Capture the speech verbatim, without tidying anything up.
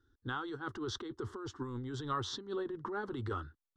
Now you have to escape the first room using our simulated gravity gun.